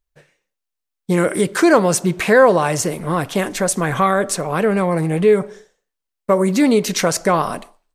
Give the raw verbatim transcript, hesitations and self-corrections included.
You know, it could almost be paralyzing. Oh, I can't trust my heart, so I don't know what I'm going to do. But we do need to trust God.